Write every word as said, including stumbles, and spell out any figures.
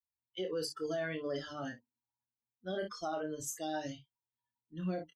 It was glaringly hot. Not a cloud in the sky, nor a